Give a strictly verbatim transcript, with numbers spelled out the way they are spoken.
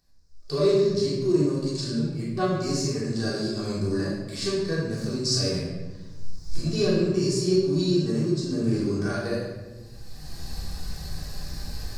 தொலைவில் ஜெய்ப்பூரை நோக்கி செல்லும் எட்டாம் தேசிய நெடுஞ்சாலையில் அமைந்துள்ள கிஷன்கர் நெஃபலின் சைரன் இந்தியாவின் தேசிய புவியியல் நினைவுச் சின்னங்களில் ஒன்றாக